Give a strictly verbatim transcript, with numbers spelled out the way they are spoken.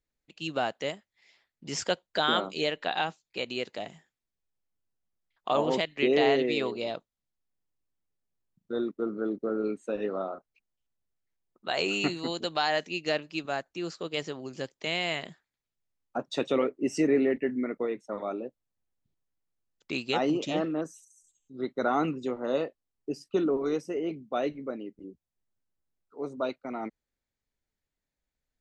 की बात है जिसका काम हाँ। एयरक्राफ्ट कैरियर का है, और वो शायद ओके। रिटायर भी हो गया अब। बिल्कुल बिल्कुल सही बात। भाई वो तो भारत की गर्व की बात थी, उसको कैसे भूल सकते हैं। अच्छा चलो, इसी रिलेटेड मेरे को एक सवाल है। ठीक है, पूछिए। आईएनएस विक्रांत जो है, इसके लोहे से एक बाइक बनी थी, तो उस बाइक का नाम।